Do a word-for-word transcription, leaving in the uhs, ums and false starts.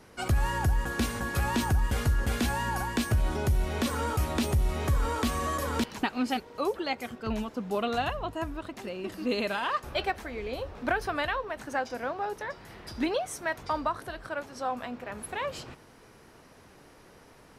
Nou, we zijn ook lekker gekomen om wat te borrelen. Wat hebben we gekregen, Vera? Ik heb voor jullie brood van Menno met gezouten roomboter. Blinis met ambachtelijk gerookte zalm en crème fraîche.